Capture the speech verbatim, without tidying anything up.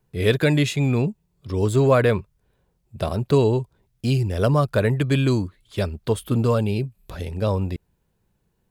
Air కండిషనింగ్ను రోజూ వాడాం, దాంతో ఈ నెల మా కరెంటు బిల్లు ఎంతొస్తుందో అని భయంగా ఉంది.